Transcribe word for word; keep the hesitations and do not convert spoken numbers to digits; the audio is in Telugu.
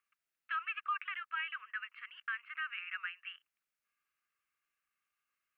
తొమ్మిది కోట్ల రూపాయలు ఉండవచ్చని అంచనా వేయడమైంది.